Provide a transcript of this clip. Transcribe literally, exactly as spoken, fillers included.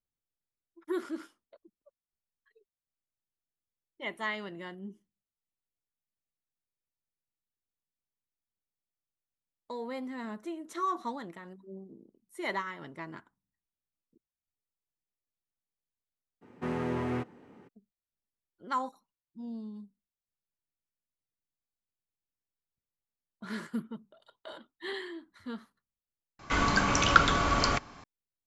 เสียใจเหมือนกันโอเว่นใช่ไหมคะจริงชอบเขาเหมือนกันเสียดายเหมือนกันอะเราอืม